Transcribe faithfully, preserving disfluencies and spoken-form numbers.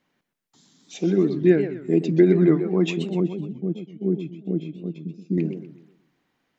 Салют, Сбер, я тебя люблю очень, очень, очень, очень, очень, очень сильно.